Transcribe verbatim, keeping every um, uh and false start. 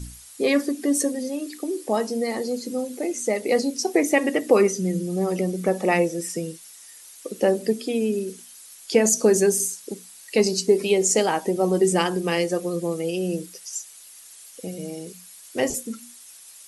E aí eu fico pensando, gente, como pode, né? A gente não percebe. A gente só percebe depois mesmo, né? Olhando pra trás, assim. O tanto que, que as coisas... Que a gente devia, sei lá, ter valorizado mais alguns momentos. É, mas